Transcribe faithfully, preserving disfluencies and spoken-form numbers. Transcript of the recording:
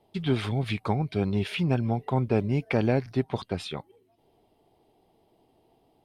Ci-devant vicomte n'est finalement condamné qu'à la déportation.